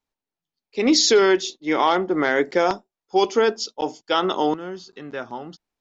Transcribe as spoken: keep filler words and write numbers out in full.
Can you search The Armed America: Portraits of Gun Owners in Their Homes?